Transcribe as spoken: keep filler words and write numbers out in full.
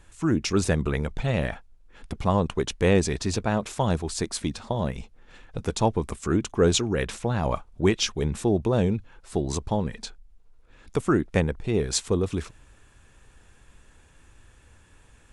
fruit resembling a pear. The plant which bears it is about five or six feet high. At the top of the fruit grows a red flower, which, when full blown, falls upon it. The fruit then appears full of little